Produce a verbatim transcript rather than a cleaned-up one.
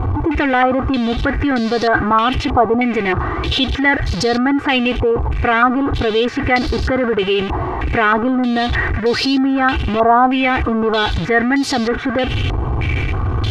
ആയിരത്തി തൊള്ളായിരത്തി മുപ്പത്തി ഒൻപത് മാർച്ച് പതിനഞ്ചിന് ഹിറ്റ്ലർ ജർമ്മൻ സൈന്യത്തെ പ്രാഗിൽ പ്രവേശിക്കാൻ ഉത്തരവിടുകയും പ്രാഗിൽ നിന്ന് ബൊഹീമിയ, മൊറാവിയ എന്നിവ ജർമ്മൻ സംരക്ഷിത